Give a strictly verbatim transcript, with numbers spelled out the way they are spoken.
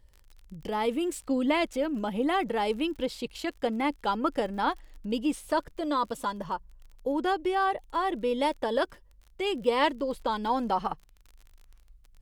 Driving स्कूलै च महिला ड्राइविंग प्रशिक्षक कन्नै कम्म करना मिगी सख्त नापसंद हा। ओह्दा ब्यहार हर बेल्लै तलख ते गैर दोस्ताना होंदा हा।